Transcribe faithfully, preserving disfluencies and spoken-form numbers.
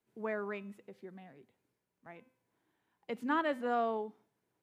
wear rings if you're married, right? It's not as though